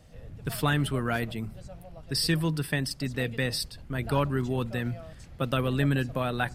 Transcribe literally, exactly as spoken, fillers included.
The flames were raging. The civil defence did their best, may God reward them, but they were limited by a lack